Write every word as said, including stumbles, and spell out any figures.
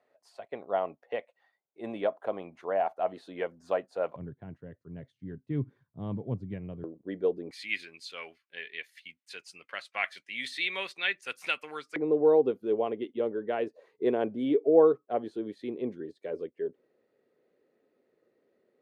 second round pick in the upcoming draft. Obviously, you have Zaitsev under contract for next year too. Um, but once again, another rebuilding season. So if he sits in the press box at the U C most nights, that's not the worst thing in the world if they want to get younger guys in on D. Or obviously, we've seen injuries, guys like Jared